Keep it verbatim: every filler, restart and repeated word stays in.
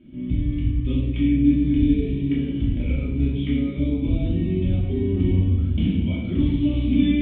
Тоски бессмыслия, разочарования урок. Вокруг сплошные